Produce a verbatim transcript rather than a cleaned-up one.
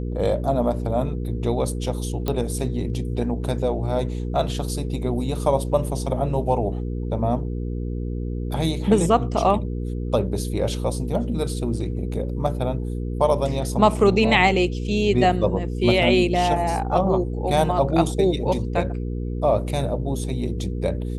آه، أنا مثلا اتجوزت شخص وطلع سيء جدا وكذا وهاي، أنا شخصيتي قوية، خلاص بنفصل عنه وبروح. تمام، هي حليت بالظبط المشكلة. اه. طيب بس في أشخاص أنت ما بتقدر تسوي زي هيك، مثلا فرضا يا سمح مفروضين الله. عليك في دم، بالضبط، في مثلا عيلة، شخص آه أبوك كان أمك أبوه أخوك سيء جدا. أختك. آه كان أبوه سيء جدا،